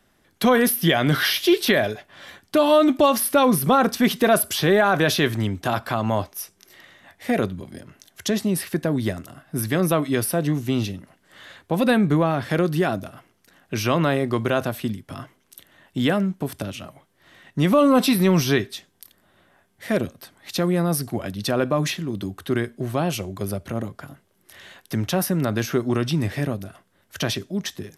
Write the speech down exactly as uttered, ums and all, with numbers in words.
To jest Jan Chrzciciel. To on powstał z martwych i teraz przejawia się w nim taka moc. Herod bowiem wcześniej schwytał Jana, związał i osadził w więzieniu. Powodem była Herodiada, żona jego brata Filipa. Jan powtarzał: nie wolno ci z nią żyć. Herod chciał Jana zgładzić, ale bał się ludu, który uważał go za proroka. Tymczasem nadeszły urodziny Heroda. W czasie uczty